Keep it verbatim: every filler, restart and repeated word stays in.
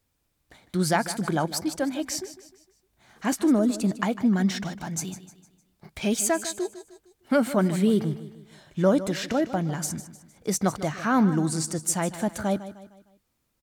Du sagst, du glaubst nicht an Hexen? Hast du neulich den alten Mann stolpern sehen? Pech, sagst du? Von wegen. Leute stolpern lassen ist noch der harmloseste Zeitvertreib,